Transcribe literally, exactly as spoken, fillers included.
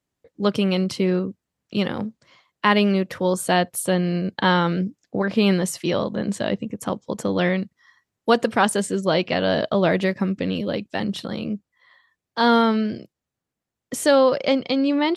looking into, you know, adding new tool sets and um, working in this field. And so I think it's helpful to learn what the process is like at a, a larger company like Benchling. Um, so, and, and you mentioned